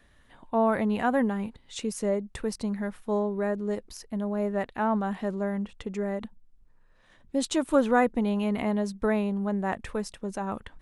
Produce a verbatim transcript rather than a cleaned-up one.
"Or any other night," she said, twisting her full red lips in a way that Alma had learned to dread. Mischief was ripening in Anna's brain when that twist was out.